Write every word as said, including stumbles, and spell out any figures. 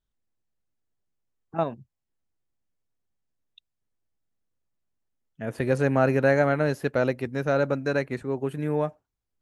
हाँ, ऐसे कैसे मार गिराएगा मैडम? इससे पहले कितने सारे बंदे रहे, किसी को कुछ नहीं हुआ।